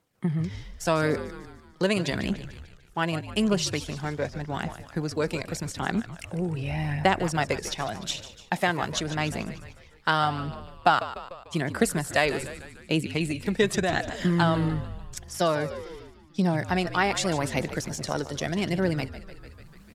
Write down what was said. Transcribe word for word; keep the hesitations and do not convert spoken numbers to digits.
Mm-hmm. So living in Germany, finding an English-speaking home birth midwife who was working at Christmas time. Oh, yeah. That was my biggest challenge. I found one. She was amazing. Um, but, you know, Christmas Day was easy peasy compared to that. Mm. Um, so, you know, I mean, I actually always hated Christmas until I lived in Germany. It never really made